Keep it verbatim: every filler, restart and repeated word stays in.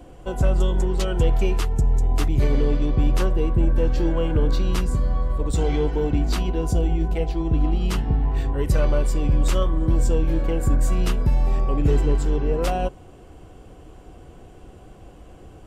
Sometimes on moves earn that kick. They be hating on you because they think that you ain't on cheese. Focus on your body cheetah so you can truly lead. Every time I tell you something so you can succeed. Don't be listening to their lies.